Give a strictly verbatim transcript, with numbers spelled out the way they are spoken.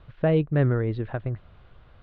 vague memories of having